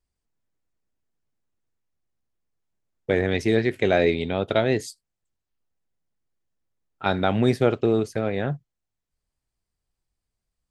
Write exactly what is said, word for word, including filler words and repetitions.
Pues me quiere decir que la adivinó otra vez. Anda muy suertudo usted hoy, ¿ah?